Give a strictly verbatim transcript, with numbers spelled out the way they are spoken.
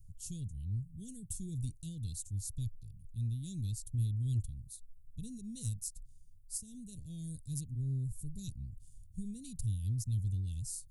Children, one or two of the eldest respected, and the youngest made wantons, but in the midst some that are, as it were, forgotten, who many times, nevertheless,